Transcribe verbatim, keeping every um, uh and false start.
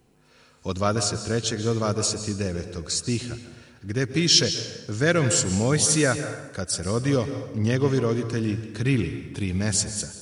Od dvadeset trećeg do dvadeset devetog stiha, gdje piše: verom su Mojsija, kad se rodio, njegovi roditelji krili tri meseca,